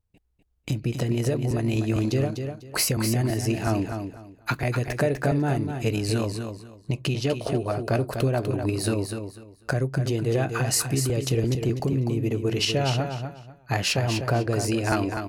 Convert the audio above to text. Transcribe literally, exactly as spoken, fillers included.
Empeta neeza kuguma neyeyongyera kuhisa munana z'eihangwe. Akayaga tikari k'amaani erizooba, nikiija kuhuha karikutoora burwizooba, karikugyendera aha sipiidi ya kiromita ikumi n'ibiri buri shaaha aha shaaha mukaaga z'eihangwe.